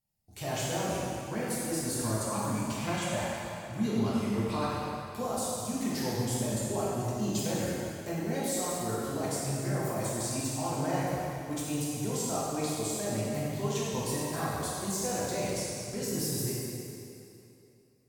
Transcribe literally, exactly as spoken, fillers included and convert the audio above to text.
Cash value. Rams business cards offer you cash back, real money in your pocket. Plus, you control who spends what with each vendor. And Rams software collects and verifies receipts automatically, which means you'll stop wasteful spending and close your books in hours instead of days. Businesses that